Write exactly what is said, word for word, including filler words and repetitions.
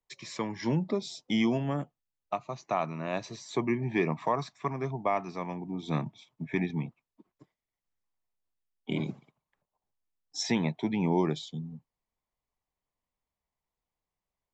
que são juntas e uma afastada, né? Essas sobreviveram, fora as que foram derrubadas ao longo dos anos, infelizmente. E sim, é tudo em ouro, assim.